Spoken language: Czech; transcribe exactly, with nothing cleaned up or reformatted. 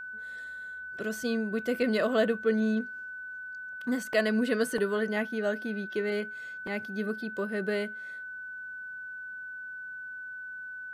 Prosím, buďte ke mně ohleduplní. Dneska nemůžeme si dovolit nějaký velký výkyvy, nějaký divoký pohyby.